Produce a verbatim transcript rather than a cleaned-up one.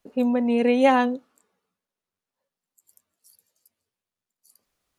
พิมพ์วันนี้หรือยัง?